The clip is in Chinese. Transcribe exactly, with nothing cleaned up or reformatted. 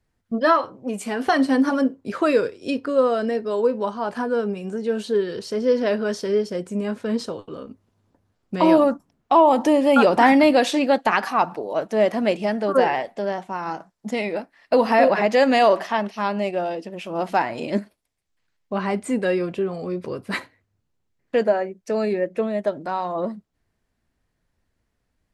你知道以前饭圈他们会有一个那个微博号，它的名字就是谁谁谁和谁谁谁今天分手了没有？哦哦，对对有，但是那个是一个打卡博，对，他每天都对在都在发这个，哎，我还我还对，真没有看他那个就是什么反应。我还记得有这种微博在。是的，终于终于等到了。